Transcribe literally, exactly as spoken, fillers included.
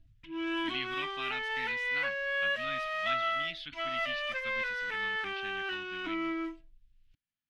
Европа арабская весна – одно из важнейших политических событий со времен окончания Холодной войны.